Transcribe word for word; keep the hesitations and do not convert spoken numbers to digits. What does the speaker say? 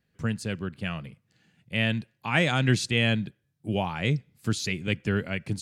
Prince Edward County. And I understand why, for say, like they're uh,